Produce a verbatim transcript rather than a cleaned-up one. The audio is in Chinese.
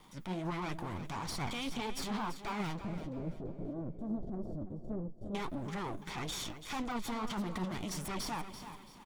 被外外国人搭讪。J K 之后当然开始有所回应，就是开始一阵今天五热舞开始，看到最后他们根本一直在下